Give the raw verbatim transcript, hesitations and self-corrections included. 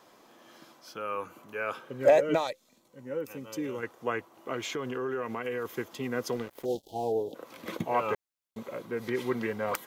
So yeah. And At other, night. And the other thing night, too, yeah. like like I was showing you earlier on my A R fifteen, that's only full power optic. Yeah. It wouldn't be enough.